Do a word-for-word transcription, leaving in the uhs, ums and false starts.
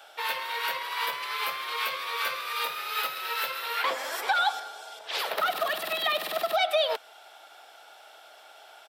Stop! I'm going to be late for the wedding!